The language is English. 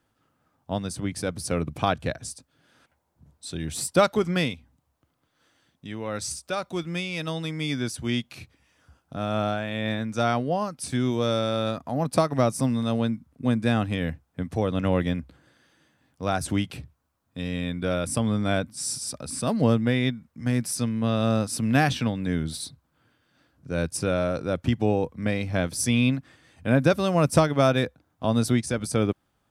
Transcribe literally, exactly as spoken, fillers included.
on this week's episode of the podcast. So you're stuck with me. You are stuck with me and only me this week. Uh, and I want to uh, I want to talk about something that went went down here in Portland, Oregon last week, and uh, something that somewhat made made some uh, some national news that uh, that people may have seen, and I definitely want to talk about it on this week's episode of the